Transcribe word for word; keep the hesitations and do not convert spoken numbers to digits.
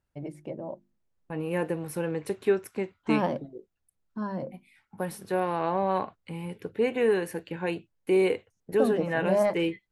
ですけど。いや、でもそれめっちゃ気をつけていはい。く。はい。え、わかりました。じゃあ、えっと、ペルー先入って、徐そうで々に慣らしすね。ていっ